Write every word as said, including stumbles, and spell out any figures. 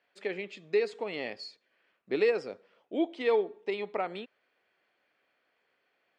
que a gente desconhece. Beleza? O que eu tenho para mim